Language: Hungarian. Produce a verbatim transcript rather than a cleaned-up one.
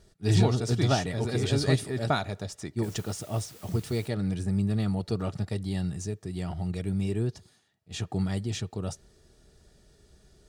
Ez most ez friss, várja, ez, okay, ez, ez, ez egy, egy pár hetes cikk. Jó, csak az, az, hogy fogják ellenőrizni, minden ilyen motorra raknak egy ilyen, ezért, egy ilyen hangerőmérőt, és akkor megy, és akkor azt